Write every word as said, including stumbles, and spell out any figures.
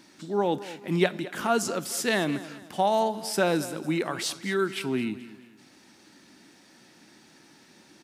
world. And yet because of sin, Paul says that we are spiritually